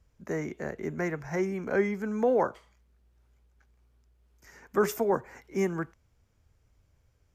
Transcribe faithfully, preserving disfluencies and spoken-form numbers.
they uh, it made them hate him even more. Verse four, in